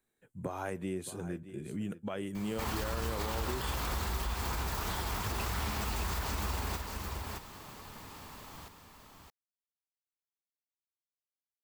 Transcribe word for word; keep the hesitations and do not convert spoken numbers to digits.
buy this buy and it, this you know, buy it near the area around this.